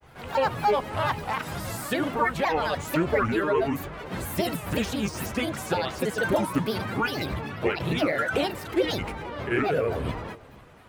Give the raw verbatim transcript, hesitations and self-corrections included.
Super Jello Superheroes! Sid Fishy's stink sauce is supposed to be green, but here it's pink! Ew.